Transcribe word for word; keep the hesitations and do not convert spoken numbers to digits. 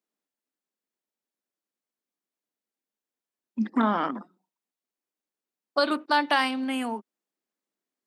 हाँ, पर उतना टाइम नहीं होगा।